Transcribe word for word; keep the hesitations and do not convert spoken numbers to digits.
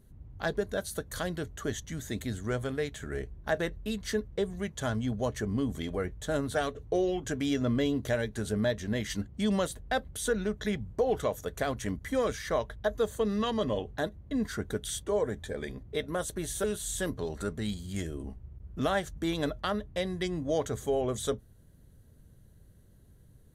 I bet that's the kind of twist you think is revelatory. I bet each and every time you watch a movie where it turns out all to be in the main character's imagination, you must absolutely bolt off the couch in pure shock at the phenomenal and intricate storytelling. It must be so simple to be you. Life being an unending waterfall of surprise.